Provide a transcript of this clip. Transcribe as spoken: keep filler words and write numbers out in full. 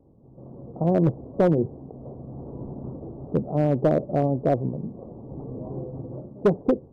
I am astonished that our, go- our government just sits